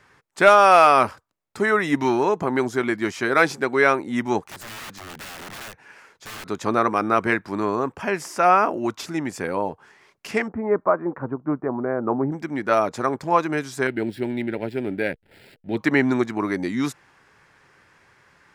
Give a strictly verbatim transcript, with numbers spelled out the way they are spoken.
자, 토요일 이 부 박명수의 라디오쇼 열한 시 내 고향 이 부 또 전화로 만나 뵐 분은 팔사오칠 님이세요. 캠핑에 빠진 가족들 때문에 너무 힘듭니다. 저랑 통화 좀 해주세요. 명수 형님이라고 하셨는데 뭐 때문에 힘든 건지 모르겠네요. 유